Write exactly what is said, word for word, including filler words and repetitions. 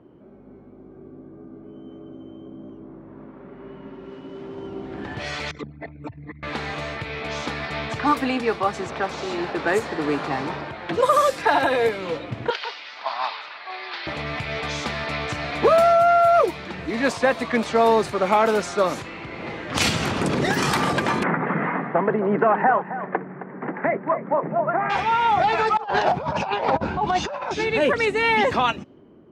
Can't believe your boss is trusting you with the boat for the weekend. Marco! Woo! You just set the controls for the heart of the sun. Somebody needs our help. Hey, whoa, whoa, whoa! Oh, oh my God! Bleeding from his ears! He can't.